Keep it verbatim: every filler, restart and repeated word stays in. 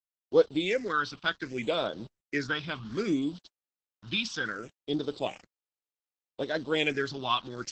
What VMware has effectively done is they have moved vCenter into the cloud. Like, I granted there's a lot more